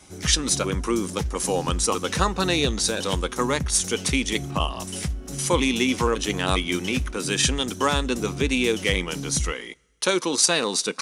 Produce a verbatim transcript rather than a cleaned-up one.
actions to improve the performance of the company and set on the correct strategic path, fully leveraging our unique position and brand in the video game industry. Total sales declined